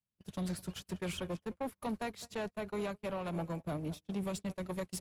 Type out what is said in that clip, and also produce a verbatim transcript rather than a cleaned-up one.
dotyczących cukrzycy pierwszego typu w kontekście tego, jakie role mogą pełnić, czyli właśnie tego, w jaki